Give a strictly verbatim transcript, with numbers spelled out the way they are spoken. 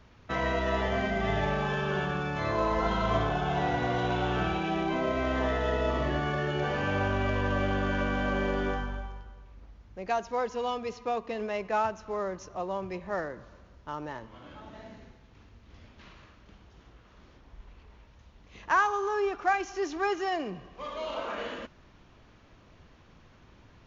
May God's words alone be spoken. May God's words alone be heard. Amen. Amen. Alleluia, Christ is risen.